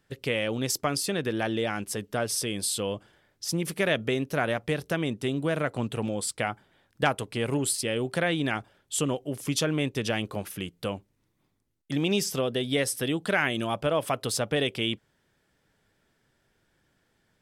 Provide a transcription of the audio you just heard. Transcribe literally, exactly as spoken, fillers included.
perché un'espansione dell'alleanza in tal senso significherebbe entrare apertamente in guerra contro Mosca, dato che Russia e Ucraina sono ufficialmente già in conflitto. Il ministro degli esteri ucraino ha però fatto sapere che i